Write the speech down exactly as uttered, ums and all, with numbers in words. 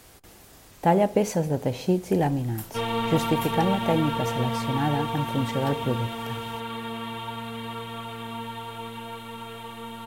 Talla peces de teixits i laminats, justificant la tècnica seleccionada en funció del producte.